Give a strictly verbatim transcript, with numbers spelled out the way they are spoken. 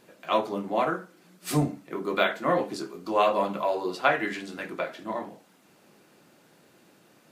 alkaline water, boom, it would go back to normal because it would glob onto all those hydrogens and then go back to normal.